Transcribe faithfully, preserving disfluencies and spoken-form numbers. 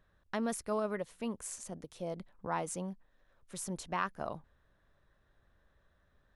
"I must go over to Fink's," said the kid, rising, "for some tobacco."